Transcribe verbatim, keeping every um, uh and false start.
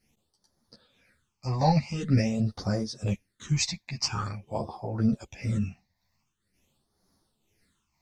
A longhaired man plays an acoustic guitar while holding a pen.